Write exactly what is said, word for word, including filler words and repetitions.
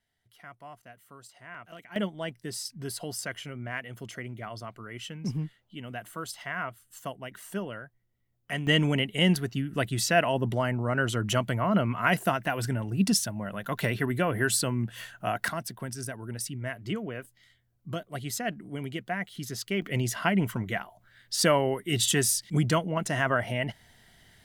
cap off that first half. Like, I don't like this this whole section of Matt infiltrating Gal's operations. Mm-hmm. You know, that first half felt like filler. And then when it ends with you, like you said, all the blind runners are jumping on him, I thought that was going to lead to somewhere. Like, okay, here we go. Here's some uh, consequences that we're going to see Matt deal with. But like you said, when we get back, he's escaped and he's hiding from Gal. So it's just, we don't want to have our hand